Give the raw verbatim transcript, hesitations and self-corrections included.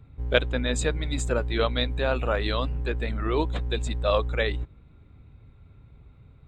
Pertenece administrativamente al raión de Temriuk del citado krai.